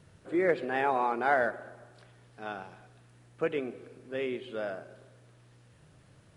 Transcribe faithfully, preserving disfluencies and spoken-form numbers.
Years now on our uh, putting these uh,